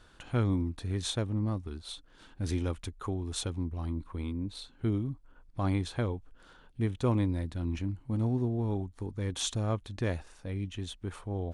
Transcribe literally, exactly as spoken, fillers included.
home to his seven mothers, as he loved to call the seven blind queens, who, by his help, lived on in their dungeon when all the world thought they had starved to death ages before.